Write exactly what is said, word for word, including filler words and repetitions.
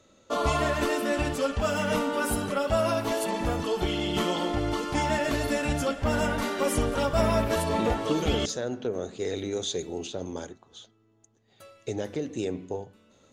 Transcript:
Tienes derecho al pan, pa' su trabajo con tanto brío. Tienes derecho al pan, pa' su trabajo con tanto brío. Lectura del Santo Evangelio según San Marcos. En aquel tiempo,